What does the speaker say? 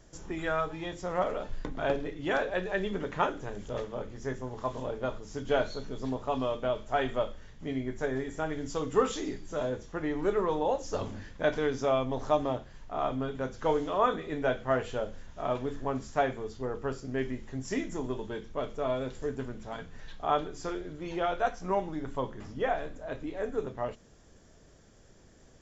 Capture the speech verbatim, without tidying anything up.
the uh, the Yetzer Hara, and yeah, and, and even the content of uh, Kisei Milchama suggests that there's a Milchama about Taiva, meaning it's a, it's not even so drushy. It's uh, it's pretty literal also that there's a Milchama um, that's going on in that parsha uh, with one's Taivos, where a person maybe concedes a little bit, but uh, that's for a different time. Um, so the uh, that's normally the focus. Yet at the end of the parsha.